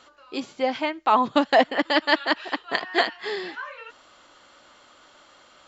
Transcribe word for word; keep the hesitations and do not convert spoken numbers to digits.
is the hand powered